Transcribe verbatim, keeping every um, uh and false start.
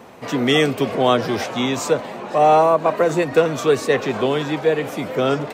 com a justiça, apresentando suas certidões e verificando